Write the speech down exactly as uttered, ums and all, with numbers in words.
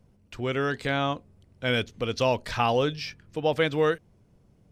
Twitter account, and it's but it's all college football fans. Where